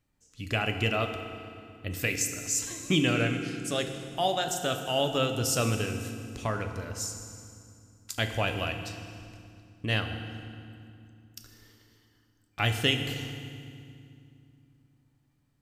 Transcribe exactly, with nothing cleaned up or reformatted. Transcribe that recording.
you got to get up and face this. You know what I mean? So like all that stuff, all the, the summative part of this, I quite liked. Now, I think